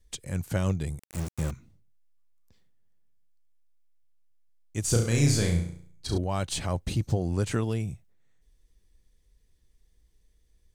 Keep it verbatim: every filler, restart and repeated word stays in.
and founding in Him. It's amazing to watch how people literally